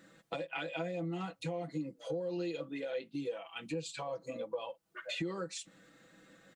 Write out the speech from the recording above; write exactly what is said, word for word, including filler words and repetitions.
I, I, I am not talking poorly of the idea. I'm just talking about pure